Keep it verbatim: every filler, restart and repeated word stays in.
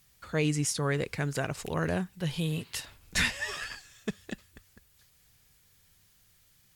crazy story that comes out of Florida? The heat.